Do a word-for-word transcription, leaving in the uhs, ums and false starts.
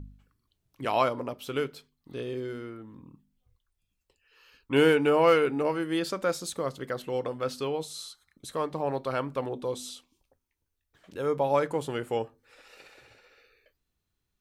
Ja, ja men absolut. Det är ju... Nu, nu, har, nu har vi visat S S K att vi kan slå dem. Västerås ska inte ha något att hämta mot oss. Det är väl bara A I K som vi får